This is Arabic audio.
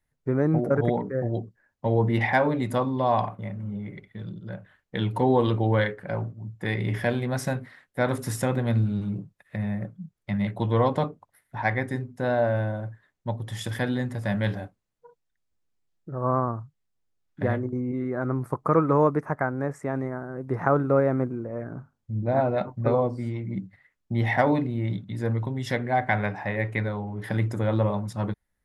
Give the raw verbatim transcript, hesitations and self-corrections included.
بما ان انت هو قريت هو الكتاب. هو هو بيحاول يطلع يعني ال- القوة اللي جواك، أو ت- يخلي مثلا تعرف تستخدم ال آه، يعني قدراتك في حاجات أنت ما كنتش تتخيل إن أنت تعملها. اه، يعني فاهم؟ انا مفكره اللي هو بيضحك على الناس، يعني بيحاول اللي هو يعمل آه، لا حاجة لا، ده هو وخلاص. بي بي- بيحاول ي- زي ما يكون بيشجعك على الحياة كده، ويخليك تتغلب على مصاعب